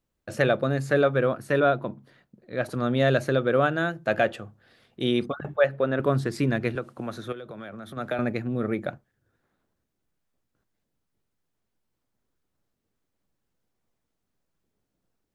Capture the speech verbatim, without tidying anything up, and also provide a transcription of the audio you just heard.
selva, pones selva, pero, selva, con- gastronomía de la selva peruana, tacacho. Y puedes, puedes poner con cecina, que es lo, como se suele comer, ¿no? Es una carne que es muy rica.